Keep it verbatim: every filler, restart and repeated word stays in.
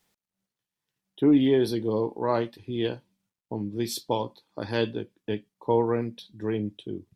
Two years ago, right here on this spot, I had a, a current dream too.